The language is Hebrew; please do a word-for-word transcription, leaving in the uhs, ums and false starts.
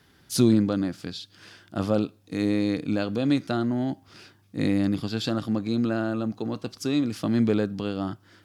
פצועים בנפש. אבל אה, להרבה מאיתנו, אה, אני חושב שאנחנו מגיעים למקומות הפצועים, לפעמים בלית ברירה.